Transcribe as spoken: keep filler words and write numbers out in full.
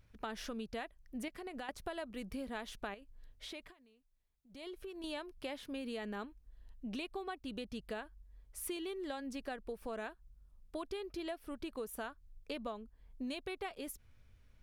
পাঁচশো মিটার, যেখানে গাছপালা বৃদ্ধি হ্রাস পায়, সেখানে delphinium cashmerianum, Glechoma tibetica, সিলিন longicarpophora, Potentilla fruticosa এবং নেপেটা এসপিয়া।